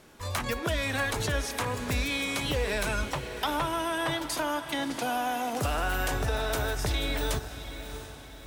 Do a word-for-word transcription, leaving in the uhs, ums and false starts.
You made her just for me, yeah. I'm talking about Valentina.